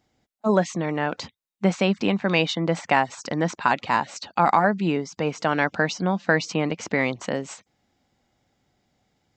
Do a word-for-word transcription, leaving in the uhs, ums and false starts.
A listener note. The safety information discussed in this podcast are our views based on our personal first-hand experiences.